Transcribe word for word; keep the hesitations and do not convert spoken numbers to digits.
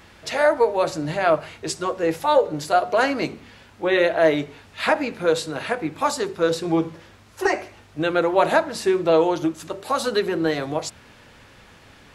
Terrible it was, and how it's not their fault, and start blaming. Where a happy person, a happy, positive person would flick. No matter what happens to them, they always look for the positive in there. And what's